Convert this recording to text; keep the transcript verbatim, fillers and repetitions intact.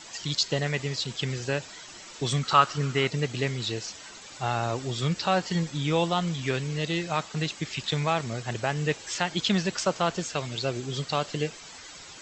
hiç denemediğimiz için ikimiz de uzun tatilin değerini bilemeyeceğiz. Ee, uzun tatilin iyi olan yönleri hakkında hiçbir fikrin var mı? Hani ben de sen ikimiz de kısa tatil savunuyoruz abi. Uzun tatili